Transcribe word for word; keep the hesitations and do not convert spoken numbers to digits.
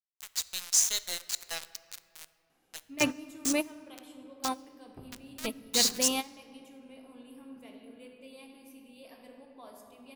magnitude में हम fraction को काउंट कभी भी नहीं करते हैं, मैग्नीट्यूड में ओनली हम वैल्यू लेते हैं, तो इसीलिए अगर वो पॉजिटिव या